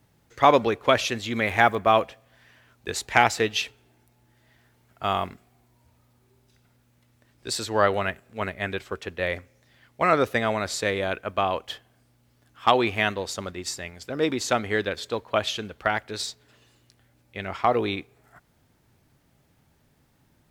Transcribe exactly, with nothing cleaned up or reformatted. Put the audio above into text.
Probably questions you may have about this passage. Um, this is where I want to want to end it for today. One other thing I want to say at, about how we handle some of these things. There may be some here that still question the practice. You know, how do we